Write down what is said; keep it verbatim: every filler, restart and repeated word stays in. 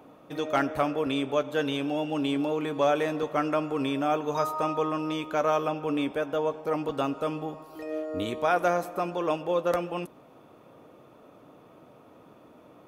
ఐదు కంఠంబు నీ బొజ్జ నీ మోము నీ మౌలి బాలేందు కండంబు నీ నాలుగు హస్తంబులు నీ కరాలంబు నీ పెద్ద వక్త్రంబు దంతంబు నీ పాదహస్తంబు లంబోదరంబు